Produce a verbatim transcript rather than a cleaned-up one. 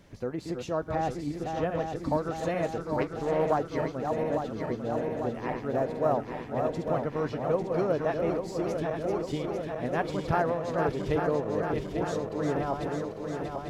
thirty-six yard pass to Ethan Genlich to Carter Sands. A great throw by Genlich. Been accurate as well. And a two-point conversion, no good. That made it sixteen fourteen. And that's when Tyrone started to take over. It forced three and out.